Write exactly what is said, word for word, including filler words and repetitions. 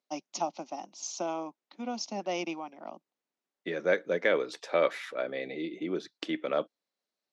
like tough events. So kudos to the eighty-one year old. Yeah, that that guy was tough. I mean, he he was keeping up